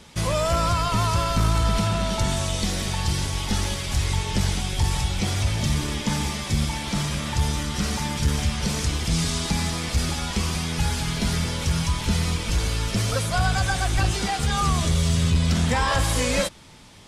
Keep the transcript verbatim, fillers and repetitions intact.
Bersama datang kasih Yesus. Kasih